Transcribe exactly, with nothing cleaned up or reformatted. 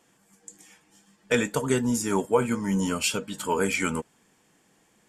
Elle est organisée au Royaume-Uni en chapitres régionaux.